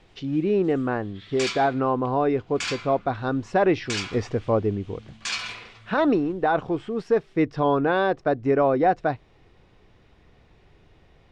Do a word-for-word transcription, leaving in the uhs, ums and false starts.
شیرین من که در نامه‌های خود خطاب به همسرشون استفاده می‌بردن. همین در خصوص فطانت و درایت و